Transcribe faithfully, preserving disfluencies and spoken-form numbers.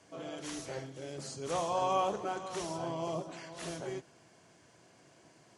اصرار نکن